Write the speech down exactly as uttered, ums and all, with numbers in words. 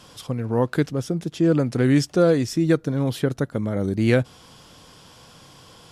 Honey Rocket, bastante chida la entrevista y sí, ya tenemos cierta camaradería.